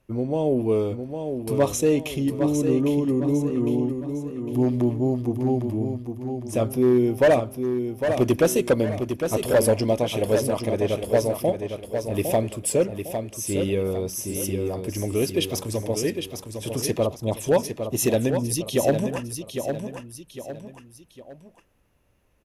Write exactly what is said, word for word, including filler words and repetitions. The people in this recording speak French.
Le moment où, euh, où tout Marseille crie Marseille, lolo, lolo, boum, boum, boum, boum, boum, boum. C'est un peu, voilà, un peu, voilà, un peu déplacé quand même. Un peu déplacé. À trois heures du matin chez la voisine, alors qu'elle a déjà trois enfants, les femmes toutes seules. C'est, euh, c'est un peu du manque de respect. Je sais pas ce que vous en pensez. Surtout que c'est pas la première fois. Et c'est la même musique qui est en boucle.